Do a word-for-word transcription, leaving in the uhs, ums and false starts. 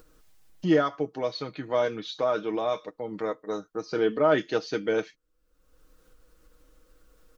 que é a população que vai no estádio lá para comprar, para celebrar, e que a C B F